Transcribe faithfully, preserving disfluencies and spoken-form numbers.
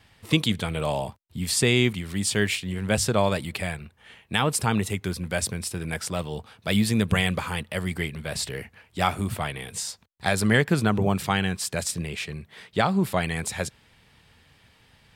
think you've done it all. You've saved, you've researched, and you've invested all that you can. Now it's time to take those investments to the next level by using the brand behind every great investor, Yahoo Finance. As America's number one finance destination, Yahoo Finance has